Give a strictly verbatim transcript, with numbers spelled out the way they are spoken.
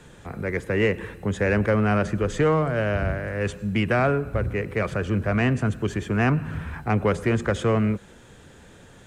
d'aquesta llei. Considerem que donada la situació eh, és vital perquè que els ajuntaments ens posicionem en qüestions que són